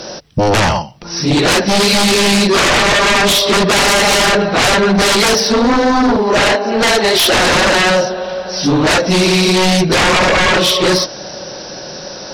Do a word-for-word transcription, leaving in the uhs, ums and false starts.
سیرتی داشت که بر پرده صورت ننشست، صورتی داشت که